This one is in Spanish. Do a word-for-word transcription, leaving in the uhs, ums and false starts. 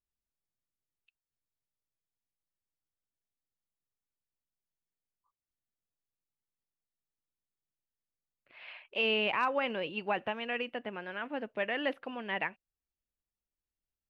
Eh, ah, bueno, igual también ahorita te mando una foto, pero él es como naranja.